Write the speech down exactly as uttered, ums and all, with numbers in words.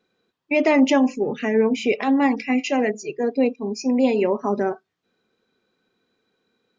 约旦政府还容许安曼开设了几个对同性恋友好的